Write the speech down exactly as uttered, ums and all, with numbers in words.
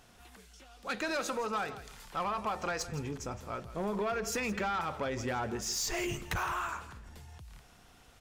Ué, cadê o seu Bozai? Tava lá pra trás, escondido, safado. Vamos agora de cem k, rapaziada. cem k!